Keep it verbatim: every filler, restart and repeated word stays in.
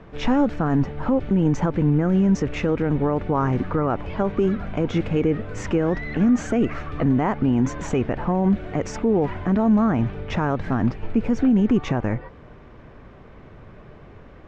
Child Fund HOPE means helping millions of children worldwide grow up healthy, educated, skilled, and safe. And that means safe at home, at school, and online. Child Fund, because we need each other.